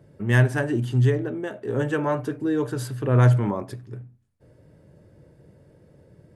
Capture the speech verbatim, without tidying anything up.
Yani sence ikinci elde mi önce mantıklı yoksa sıfır araç mı mantıklı?